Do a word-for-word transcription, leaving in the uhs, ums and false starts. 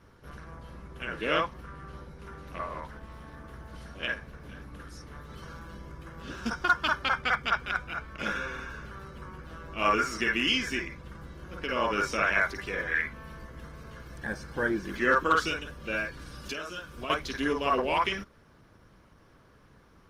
There we go. Uh-oh. Yeah. Oh, this is gonna be easy. Look at all this I have to carry. That's crazy. If you're a person that doesn't like to do a lot of walking,